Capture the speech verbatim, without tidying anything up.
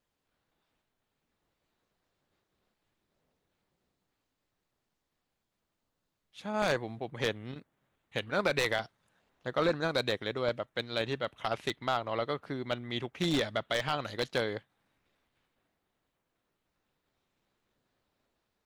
ใช่ผมผมเห็นเห็นมาตั้งแต่เด็กอะแล้วก็เล่นมาตั้งแต่เด็กเลยด้วยแบบเป็นอะไรที่แบบคลาสสิกมากเนาะแล้วก็คือมันมีทุกที่อะแบบไปห้างไหนก็เจอ